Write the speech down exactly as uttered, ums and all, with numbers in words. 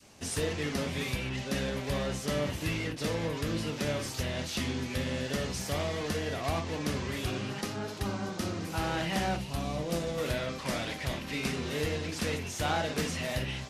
Mississippi Ravine, there was a Theodore Roosevelt statue made of solid aquamarine. I have hollowed out quite a comfy living space inside of his head.